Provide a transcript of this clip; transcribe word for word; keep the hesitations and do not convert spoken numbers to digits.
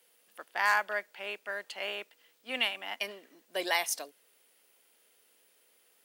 for fabric, paper, tape, you name it. And they last a